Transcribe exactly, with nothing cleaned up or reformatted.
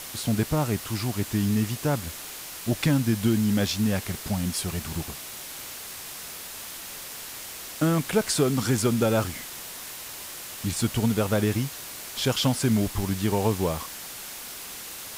Son départ ait toujours été inévitable. Aucun des deux n'imaginait à quel point il serait douloureux. Un klaxon résonne dans la rue. Il se tourne vers Valérie, cherchant ses mots pour lui dire au revoir.